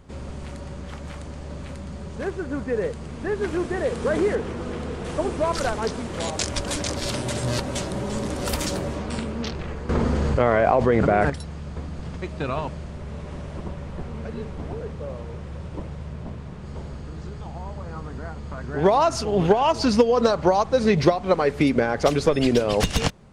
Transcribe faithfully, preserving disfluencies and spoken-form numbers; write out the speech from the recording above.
This is who did it. This is who did it. Right here. Don't drop it at my feet, Bob. Alright, I'll bring it back. I picked it up. I didn't pull it though. It was in the hallway on the ground. Ross, Ross is the one that brought this and he dropped it at my feet, Max. I'm just letting you know.